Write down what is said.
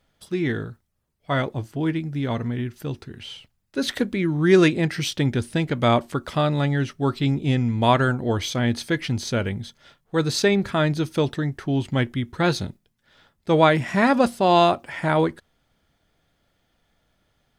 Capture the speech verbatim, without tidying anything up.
clear while avoiding the automated filters. This could be really interesting to think about for conlangers working in modern or science fiction settings, where the same kinds of filtering tools might be present. Though I have a thought how it